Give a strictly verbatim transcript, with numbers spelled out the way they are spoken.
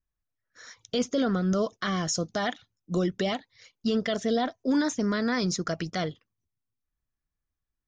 Este lo mandó a azotar, golpear y encarcelar una semana en su capital.